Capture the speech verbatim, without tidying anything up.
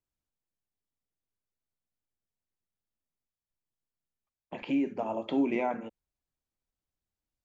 اكيد ده على طول يعني.